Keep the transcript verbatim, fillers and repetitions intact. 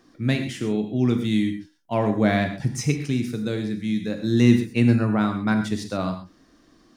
make sure all of you are aware, particularly for those of you that live in and around Manchester,